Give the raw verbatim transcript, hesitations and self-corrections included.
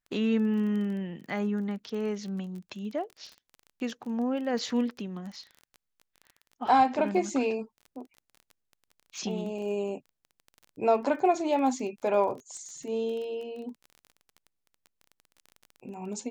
Y mm, hay una que es Mentiras, que es como de las últimas. Ah, Ah, creo pero no que me acuerdo. sí. Sí, Eh, no, creo que no se llama así, pero sí. No, no se